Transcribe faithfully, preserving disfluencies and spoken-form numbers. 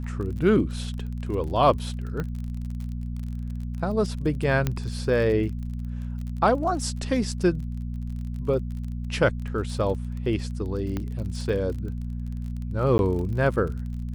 introduced to a lobster, Alice began to say, "I once tasted," but checked herself hastily and said, "No, never.